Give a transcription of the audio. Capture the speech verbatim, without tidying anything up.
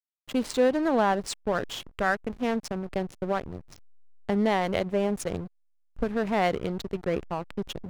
She stood in the latticed porch, dark and handsome against the whiteness, and then, advancing, put her head into the great hall kitchen.